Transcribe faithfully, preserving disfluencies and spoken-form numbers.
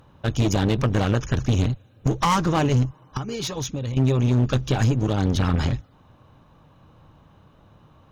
किए जाने पर दलालत करती है। वो आग वाले हैं, हमेशा उसमें रहेंगे और ये उनका क्या ही बुरा अंजाम है।